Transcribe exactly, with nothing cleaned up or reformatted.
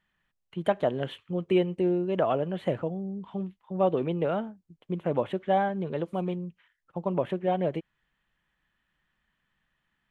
thì chắc chắn là nguồn tiền từ cái đó là nó sẽ không không không vào túi mình nữa. Mình phải bỏ sức ra những cái lúc mà mình không còn bỏ sức ra nữa thì